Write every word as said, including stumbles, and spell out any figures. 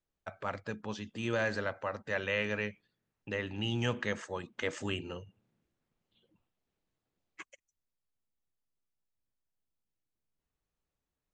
la parte positiva, desde la parte alegre del niño que fui, que fui, ¿no?